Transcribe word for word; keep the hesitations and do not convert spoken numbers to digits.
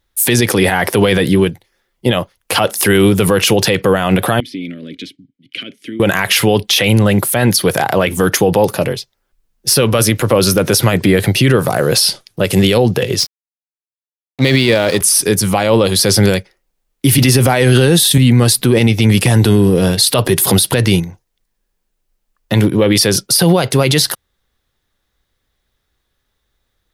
physically hack the way that you would, you know, cut through the virtual tape around a crime scene, or like just cut through an actual chain link fence with like virtual bolt cutters. So Buzzy proposes that this might be a computer virus, like in the old days. Maybe uh, it's it's Viola who says something like, if it is a virus, we must do anything we can to uh, stop it from spreading. And Webby says, so what, do I just...